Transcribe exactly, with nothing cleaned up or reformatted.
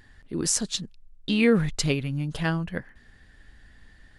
It was such an irritating encounter.